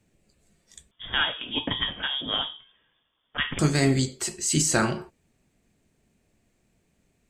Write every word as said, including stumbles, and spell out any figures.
quatre-vingt-huit, six cents.